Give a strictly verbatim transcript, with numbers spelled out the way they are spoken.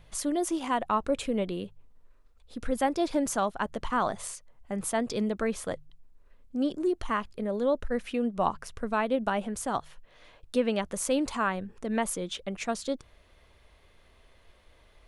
As soon as he had opportunity, he presented himself at the palace and sent in the bracelet, neatly packed in a little perfumed box provided by himself, giving at the same time the message entrusted